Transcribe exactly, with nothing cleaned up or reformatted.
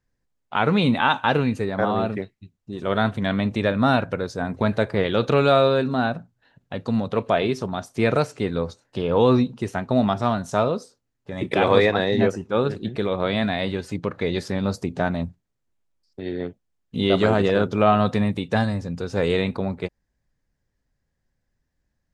Armin, ah, Armin se llamaba Armin, Armin. sí. Y logran finalmente ir al mar, pero se dan cuenta que del otro lado del mar hay como otro país o más tierras que los que odi que están como más avanzados, tienen Y que los carros, odian a máquinas ellos. y todos, y Ujú. que los odian a ellos, sí, porque ellos tienen los titanes. Sí, Y la ellos allá del maldición. otro lado no tienen titanes, entonces ahí eran como que